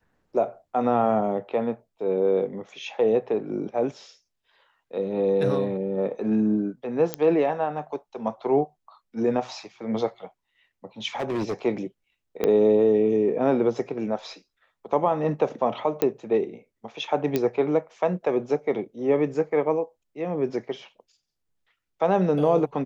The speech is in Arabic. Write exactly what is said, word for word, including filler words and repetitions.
لا انا كانت آه، مفيش حياة الهلس. اه. آه، ال- بالنسبة لي انا انا كنت متروك لنفسي في المذاكرة. ما كانش في حد بيذاكر لي. آه، انا اللي بذاكر لنفسي. وطبعا انت في مرحلة الابتدائي مفيش حد بيذاكر لك، فانت بتذاكر يا بتذاكر غلط يا ما بتذاكرش خالص. فانا من النوع اللي اه. كنت